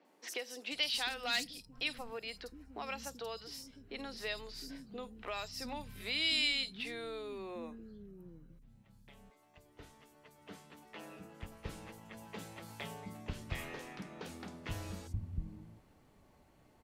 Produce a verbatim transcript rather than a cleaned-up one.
Não esqueçam de deixar o like e o favorito. Um abraço a todos e nos vemos no próximo vídeo.